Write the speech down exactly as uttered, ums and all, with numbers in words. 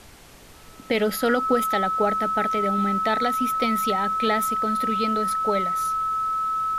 pero solo cuesta la cuarta parte de aumentar la asistencia a clase construyendo escuelas.